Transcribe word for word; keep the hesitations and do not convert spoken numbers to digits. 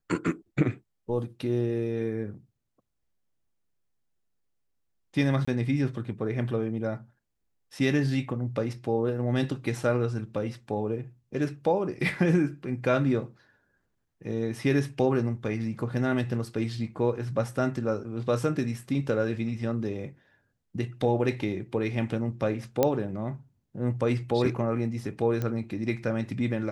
porque tiene más beneficios, porque por ejemplo, ve, mira, si eres rico en un país pobre, en el momento que salgas del país pobre, eres pobre. En cambio, eh, si eres pobre en un país rico, generalmente en los países ricos es bastante, la- es bastante distinta la definición de, de pobre que, por ejemplo, en un país pobre, ¿no? En un país pobre, Sí, cuando alguien dice pobre, es alguien que directamente vive en